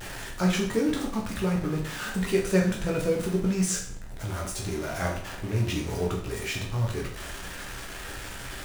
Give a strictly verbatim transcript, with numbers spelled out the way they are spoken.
I shall go to the public library and get them to telephone for the police, announced Adela, and, raging audibly, she departed.